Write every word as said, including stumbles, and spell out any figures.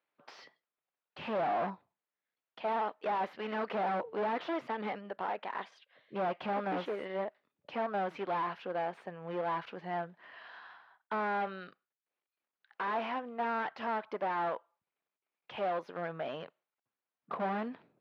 Kale. Kale, yes, we know Kale. We actually sent him the podcast. Yeah, Kale knows. Appreciated it. Kale knows he laughed with us, and we laughed with him. Um, I have not talked about Kale's roommate. Corn?